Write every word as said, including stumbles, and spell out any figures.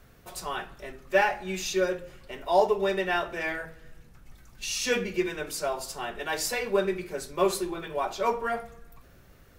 time, and that you should, and all the women out there should be giving themselves time. And I say women because mostly women watch Oprah.